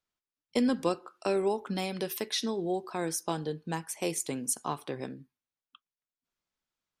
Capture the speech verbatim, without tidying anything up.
In the book, O'Rourke named a fictional war correspondent, Max Hastings, after him.